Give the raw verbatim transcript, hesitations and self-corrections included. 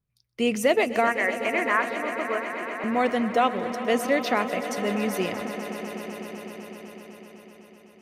The exhibit garnered international publicity and more than doubled visitor traffic to the museum.